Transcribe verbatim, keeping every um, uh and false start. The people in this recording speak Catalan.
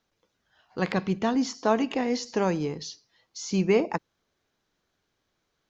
La capital històrica és Troyes, si bé actualment és una ciutat-estat.